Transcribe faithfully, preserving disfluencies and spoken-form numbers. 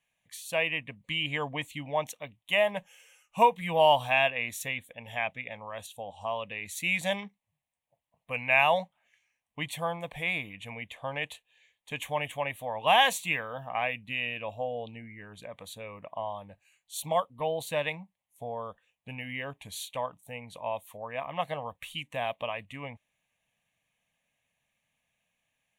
Excited to be here with you once again. Hope you all had a safe and happy and restful holiday season. But now we turn the page and we turn it to twenty twenty-four. Last year, I did a whole New Year's episode on smart goal setting for the new year to start things off for you. I'm not going to repeat that, but I do